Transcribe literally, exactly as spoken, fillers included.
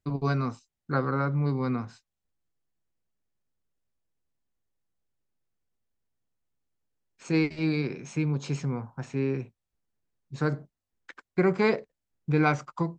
Muy buenos, la verdad, muy buenos. Sí, sí, muchísimo. Así, o sea, creo que de las co-